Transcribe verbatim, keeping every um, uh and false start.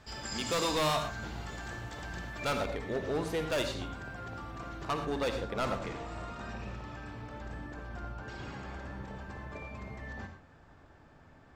帝がなんだっけ、お温泉大使、観光大使だっけ、なんだっけ。